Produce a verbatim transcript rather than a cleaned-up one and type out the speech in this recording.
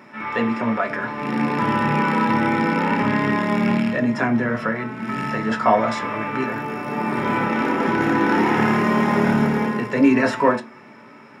they become a biker. Anytime they're afraid, they just call us and we're going to be there. If they need escorts,